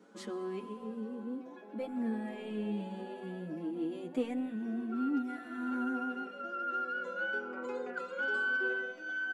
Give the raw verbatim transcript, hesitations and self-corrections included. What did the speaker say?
suối bên người thiên